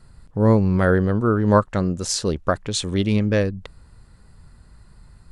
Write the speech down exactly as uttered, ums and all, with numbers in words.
Rome, I remember, remarked on the silly practice of reading in bed.